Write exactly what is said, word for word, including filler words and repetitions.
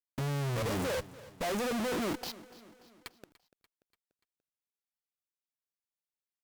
What is it? Why is it important?